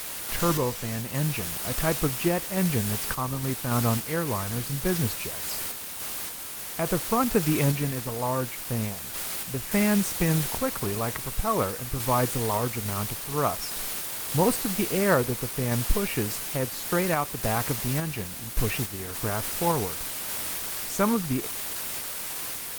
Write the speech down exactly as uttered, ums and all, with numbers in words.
turbofan engine, a type of jet engine that's commonly found on airliners and business jets. At the front of the engine is a large fan. The fan spins quickly like a propeller and provides a large amount of thrust. Most of the air that the fan pushes heads straight out the back of the engine and pushes the aircraft forward. Some of the